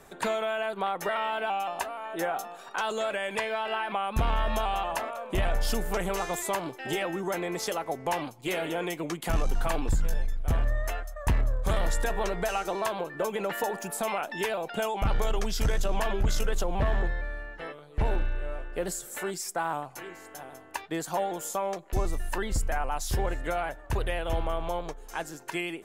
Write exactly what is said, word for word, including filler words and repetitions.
Cause that's my brother, yeah. I love that nigga like my mama, yeah. Shoot for him like Osama, yeah. We running this shit like Obama, yeah. Young nigga, we count up the commas. Huh, step on the back like a llama. Don't get no fuck what you talking about, yeah. Play with my brother, we shoot at your mama, we shoot at your mama. Oh, yeah, this is freestyle. This whole song was a freestyle, I swear to God. Put that on my mama, I just did it.